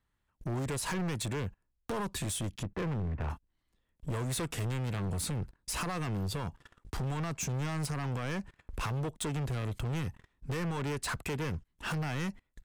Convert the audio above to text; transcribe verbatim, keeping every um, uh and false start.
오히려 삶의 질을 떨어뜨릴 수 있기 때문입니다. 여기서 개념이란 것은 살아가면서 부모나 중요한 사람과의 반복적인 대화를 통해 내 머리에 잡게 된 하나의